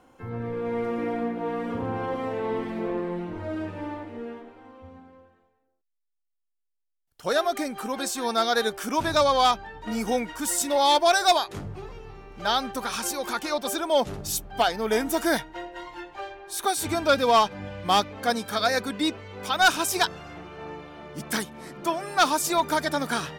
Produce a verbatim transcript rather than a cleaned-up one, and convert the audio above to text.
富山県黒部市を流れる黒部川は日本屈指の暴れ川。なんとか橋を架けようとするも失敗の連続。しかし現代では真っ赤に輝く立派な橋が。一体どんな橋を架けたのか。